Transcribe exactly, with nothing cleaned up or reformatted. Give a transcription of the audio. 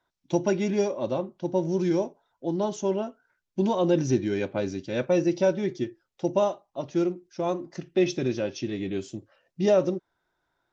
Topa geliyor adam, topa vuruyor. Ondan sonra bunu analiz ediyor yapay zeka. Yapay zeka diyor ki topa atıyorum şu an kırk beş derece açıyla geliyorsun. Bir adım